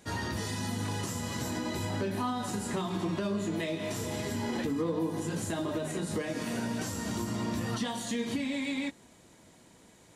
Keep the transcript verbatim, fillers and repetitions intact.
But answers come from those who make the rules that some of us have break, just to keep